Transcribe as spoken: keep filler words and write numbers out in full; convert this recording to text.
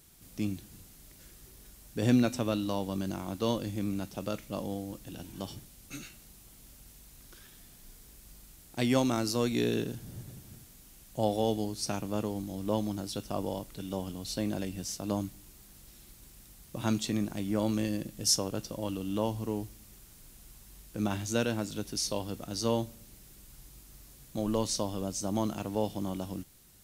دين بهم نتولى ومن أعدائهم نتبرأ إلى الله. ایام اعزای آقا و سرور و مولامون حضرت ابا عبدالله الحسین علیه السلام و همچنین ایام اسارت آل الله رو به محضر حضرت صاحب عزا مولا صاحب الزمان ارواحنا له